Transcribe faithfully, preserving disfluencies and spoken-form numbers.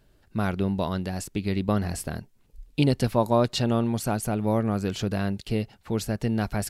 مردم با آن دست به گریبان هستند. این اتفاقات چنان مسلسلوار نازل شدند که فرصت نفس